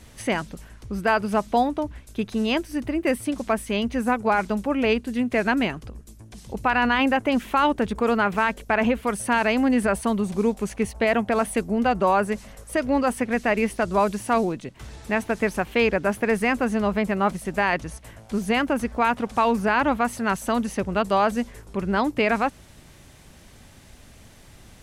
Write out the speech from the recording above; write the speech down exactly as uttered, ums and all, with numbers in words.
Certo. Os dados apontam que quinhentos e trinta e cinco pacientes aguardam por leito de internamento. O Paraná ainda tem falta de Coronavac para reforçar a imunização dos grupos que esperam pela segunda dose, segundo a Secretaria Estadual de Saúde. Nesta terça-feira, das trezentas e noventa e nove cidades, duzentas e quatro pausaram a vacinação de segunda dose por não ter a vacina.